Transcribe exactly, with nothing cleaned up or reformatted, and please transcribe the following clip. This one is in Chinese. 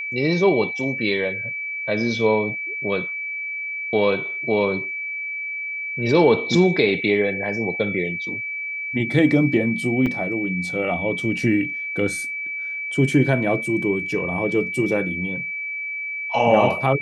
你是说我租别人，还是说我我我？你说我租给别人，还是我跟别人租？你可以跟别人租一台露营车，然后出去个十出去看你要租多久，然后就住在里面，然后哦，他